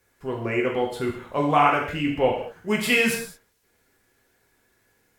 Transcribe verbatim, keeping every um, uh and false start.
relatable to a lot of people, which is